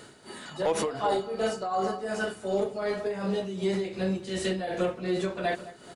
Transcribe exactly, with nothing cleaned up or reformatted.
और IP address डाल देते हैं सर। फोर पॉइंट पे हमने ये देखना नीचे से नेटवर्क प्लेस जो कनेक्ट